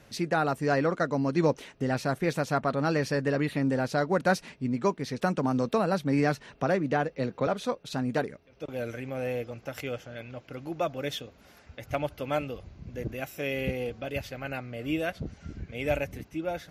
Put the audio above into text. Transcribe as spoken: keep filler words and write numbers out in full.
visita a la ciudad de Lorca con motivo de las fiestas patronales de la Virgen de las Huertas, indicó que se están tomando todas las medidas para evitar el colapso sanitario. Que el ritmo de contagios nos preocupa, por eso estamos tomando desde hace varias semanas medidas, medidas restrictivas